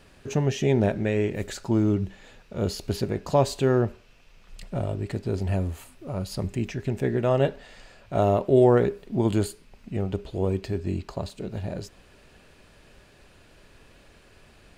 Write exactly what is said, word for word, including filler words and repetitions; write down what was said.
virtual machine that may exclude a specific cluster uh, because it doesn't have uh, some feature configured on it, uh, or it will just you know deploy to the cluster that has.